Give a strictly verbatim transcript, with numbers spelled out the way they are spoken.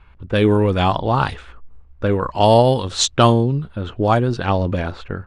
but they were without life. They were all of stone, as white as alabaster,